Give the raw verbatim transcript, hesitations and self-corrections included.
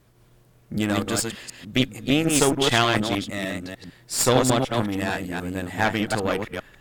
You know, just be, being so challenging and so much coming at you, and then having to, like,